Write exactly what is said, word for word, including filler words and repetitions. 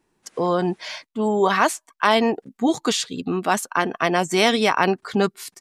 Und du hast ein Buch geschrieben, was an einer Serie anknüpft,